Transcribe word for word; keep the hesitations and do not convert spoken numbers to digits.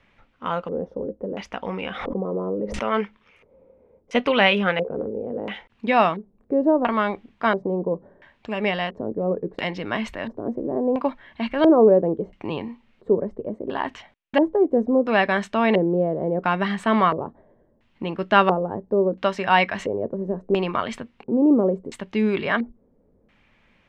alkoi myös suunnittelemaan sitä omia, omaa mallistoon. Se tulee ihan ekana mieleen. Joo, kyllä se on varmaan kans niinku, tulee mieleen, että se on kyllä ollut yksi ensimmäistä, josta on silleen niinku, ehkä se on ollut jotenkin niin suuresti esillä. Et tästä itse asiassa mulla tulee kans toinen mieleen, joka on vähän samalla niinku tavalla, että tuu tosi aikaisin ja tosi minimaalista, minimalistista tyyliä.